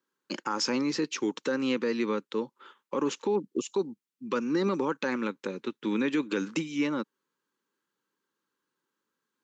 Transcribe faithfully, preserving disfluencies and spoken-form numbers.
आसानी से छूटता नहीं है पहली बात तो। और उसको उसको बनने में बहुत टाइम लगता है, तो तूने जो गलती की है ना।